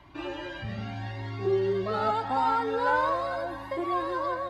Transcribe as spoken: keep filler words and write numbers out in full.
Umapalavra